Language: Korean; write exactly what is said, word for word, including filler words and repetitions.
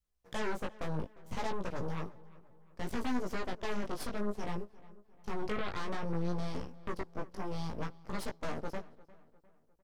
가까이 있었던 사람들은요, 그러니까 세상에서 제일 가까이 하기 싫은 사람 정도로 아나 무인의 고집 고통에 막 그러셨대요. 그죠?